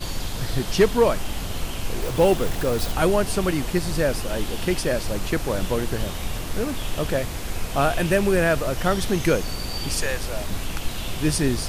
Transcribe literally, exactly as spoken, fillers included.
Chip Roy, Boba goes, I want somebody who kisses ass, like, or kicks ass like Chip Roy. I'm voting for him. Really? Okay. Uh, and then we're going to have uh, Congressman Good. He says, uh, this is